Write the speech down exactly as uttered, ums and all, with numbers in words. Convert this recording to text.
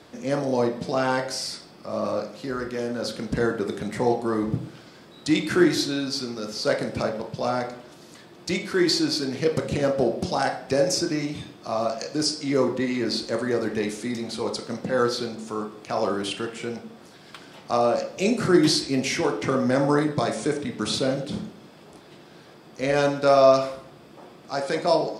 Amyloid plaques, uh, here again as compared to the control group, decreases in the second type of plaque, decreases in hippocampal plaque density. Uh, this E O D is every other day feeding, so it's a comparison for calorie restriction. Uh, increase in short-term memory by fifty percent. And uh, I think I'll